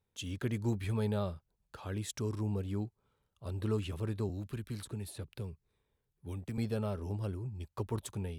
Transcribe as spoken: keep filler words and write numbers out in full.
చీకటి గూభ్యమైన ఖాళీ store room మరియు అందులో ఎవరిదో ఊపిరి పీల్చుకునే శబ్దం ఒంటిమీద నా రోమాలు నిక్కపొడుచుకున్నాయి.